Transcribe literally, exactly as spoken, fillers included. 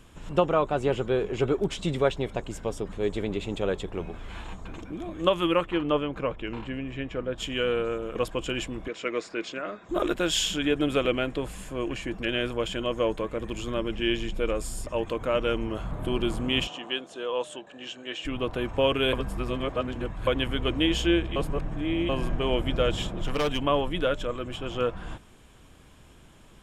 dobra okazja, żeby, żeby uczcić właśnie w taki sposób dziewięćdziesięciolecie klubu. No, nowym rokiem, nowym krokiem. dziewięćdziesięciolecie rozpoczęliśmy pierwszego stycznia, no ale też jednym z elementów uświetnienia jest właśnie nowy autokar. Drużyna będzie jeździć teraz autokarem, który zmieści więcej osób niż mieścił do tej pory. Zdecydowanie wygodniejszy i ostatni było widać, znaczy w radiu mało widać, ale myślę, że